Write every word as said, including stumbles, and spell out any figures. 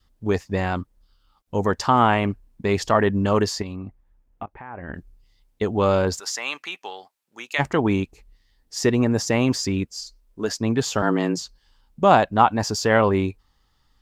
with them, over time, they started noticing a pattern. It was the same people week after week, sitting in the same seats, listening to sermons, but not necessarily